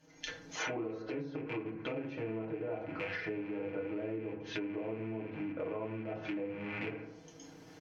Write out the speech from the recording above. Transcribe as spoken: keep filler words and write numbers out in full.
Fu lo stesso produttore cinematografico a scegliere per lei lo pseudonimo di Rhonda Fleming.